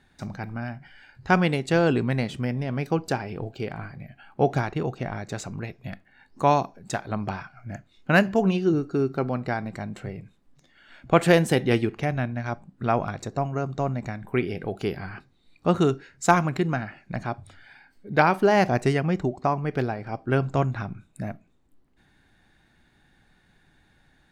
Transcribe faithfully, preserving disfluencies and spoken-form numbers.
สำคัญมากถ้า Manager หรือ Management เนี่ยไม่เข้าใจ โอ เค อาร์ เนี่ยโอกาสที่ โอ เค อาร์ จะสำเร็จเนี่ยก็จะลำบากนะเพราะนั้นพวกนี้คือคือกระบวนการในการเทรนพอเทรนเสร็จอย่าหยุดแค่นั้นนะครับเราอาจจะต้องเริ่มต้นในการ create โอ เค อาร์ ก็คือสร้างมันขึ้นมานะครับดราฟต์แรกอาจจะยังไม่ถูกต้องไม่เป็นไรครับเริ่มต้นทำนะครับ